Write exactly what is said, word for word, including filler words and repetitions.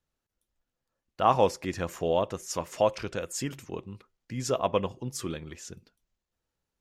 Daraus geht hervor, dass zwar Fortschritte erzielt wurden, diese aber noch unzulänglich sind.